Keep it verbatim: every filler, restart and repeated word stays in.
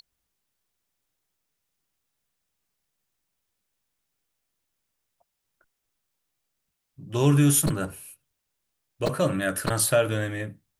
Doğru diyorsun da bakalım ya transfer dönemi